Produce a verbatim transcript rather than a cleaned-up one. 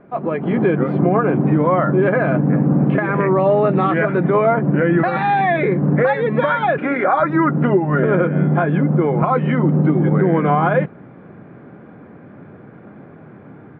Up like you did this morning. You are. Yeah. Camera rolling, knock yeah. on the door. Yeah, you are. Hey! Hey, how you Mikey, doing? How you doing? How you doing? How you doing? You doing all right?